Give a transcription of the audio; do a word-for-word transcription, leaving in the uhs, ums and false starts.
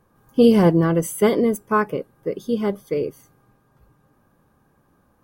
He had not a cent in his pocket, but he had faith.